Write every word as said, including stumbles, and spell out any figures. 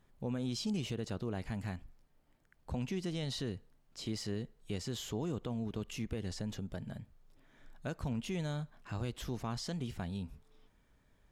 我们以心理学的角度来看看，恐惧这件事其实也是所有动物都具备的生存本能，而恐惧呢，还会触发生理反应。